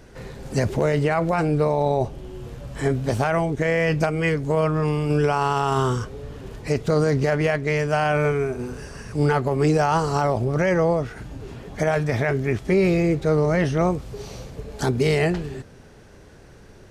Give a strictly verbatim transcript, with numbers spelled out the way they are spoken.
Después ya cuando empezaron que también con la esto de que había que dar una comida a los obreros, era el de San Crispín y todo eso, también.